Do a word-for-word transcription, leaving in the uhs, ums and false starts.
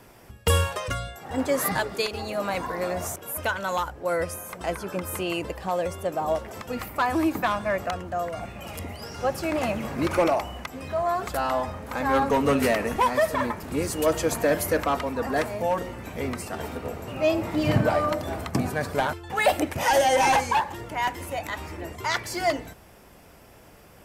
I'm just updating you on my bruise. It's gotten a lot worse. As you can see, the color's developed. We finally found our gondola. What's your name? Niccolo. Niccolo? Ciao. I'm Ciao. your gondoliere. Nice to meet you. Miss, watch your step. Step up on the blackboard inside the boat. Thank you. Right. Business class. Wait! Ay, ay, ay. Okay, I have to say action. Action!